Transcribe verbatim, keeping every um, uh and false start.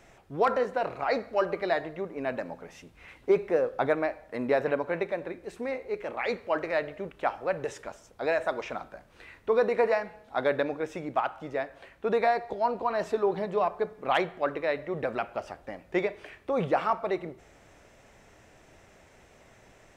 What is the right political attitude in a democracy? एक अगर मैं इंडिया से डेमोक्रेटिक कंट्री, इसमें एक राइट पॉलिटिकल एटीट्यूड क्या होगा, डिस्कस, अगर ऐसा क्वेश्चन आता है तो अगर देखा जाए, अगर डेमोक्रेसी की बात की जाए तो देखा है कौन कौन ऐसे लोग हैं जो आपके राइट पॉलिटिकल एटीट्यूड डेवलप कर सकते हैं, ठीक है। तो यहां पर एक